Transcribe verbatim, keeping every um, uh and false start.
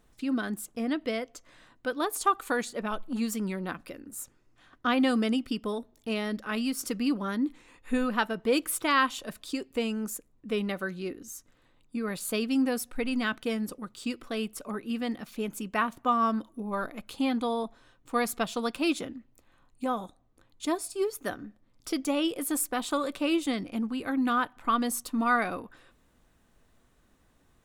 few months in a bit, but let's talk first about using your napkins. I know many people, and I used to be one, who have a big stash of cute things they never use. You are saving those pretty napkins or cute plates or even a fancy bath bomb or a candle for a special occasion. Y'all, just use them. Today is a special occasion and we are not promised tomorrow.